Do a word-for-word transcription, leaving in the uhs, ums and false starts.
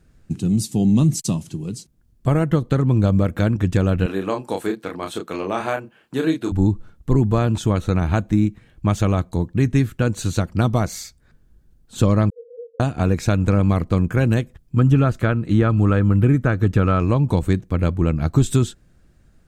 For months afterwards. Para dokter menggambarkan gejala dari long COVID termasuk kelelahan, nyeri tubuh, perubahan suasana hati, masalah kognitif, dan sesak napas. Seorang Alexandra Marton Krenek menjelaskan ia mulai menderita gejala long COVID pada bulan Agustus